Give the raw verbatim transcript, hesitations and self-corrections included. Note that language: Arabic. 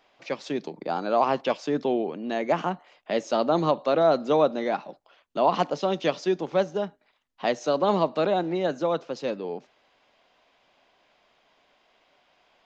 شخصيته. يعني لو واحد شخصيته ناجحة هيستخدمها بطريقة تزود نجاحه، لو واحد أصلا شخصيته فاسدة هيستخدمها بطريقة إن هي تزود فساده.